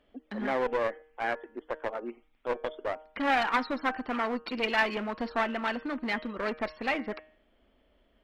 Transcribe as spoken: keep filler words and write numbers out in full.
እና ወደ አያት ግስት አካባቢ ተወስዷል። ከአሶሳ ከተማ ውጪ ሌላ የሞተ ሰው አለ ማለት ነው? ምክንያቱም ሮይተርስ ላይ